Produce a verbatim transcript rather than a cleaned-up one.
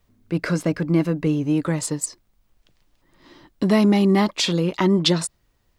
because they could never be the aggressors. They may naturally and just